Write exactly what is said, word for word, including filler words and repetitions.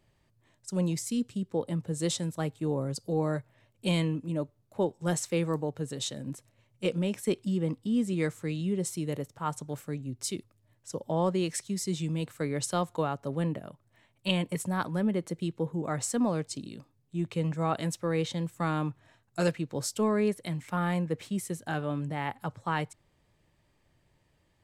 So when you see people in positions like yours or in, you know, quote, less favorable positions, it makes it even easier for you to see that it's possible for you too. So all the excuses you make for yourself go out the window. And it's not limited to people who are similar to you. You can draw inspiration from other people's stories and find the pieces of them that apply to